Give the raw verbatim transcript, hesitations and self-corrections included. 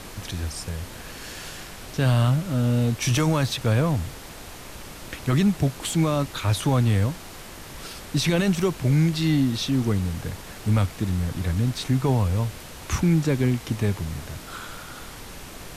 들으셨어요. 자, 어, 주정화 씨가요. 여긴 복숭아 가수원이에요. 이 시간엔 주로 봉지 씌우고 있는데 음악 들으며 일하면 즐거워요. 풍작을 기대해 봅니다.